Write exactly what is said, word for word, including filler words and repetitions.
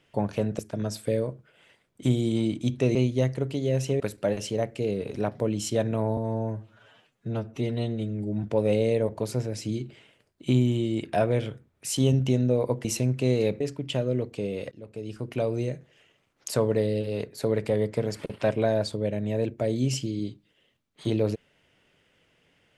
con gente está más feo. Y, y te y ya creo que ya sí, pues pareciera que la policía no, no tiene ningún poder o cosas así. Y a ver, sí entiendo, o que dicen que he escuchado lo que, lo que dijo Claudia sobre, sobre que había que respetar la soberanía del país y, y los